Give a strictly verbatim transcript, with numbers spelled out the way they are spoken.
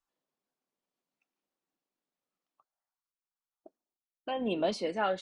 那你们学校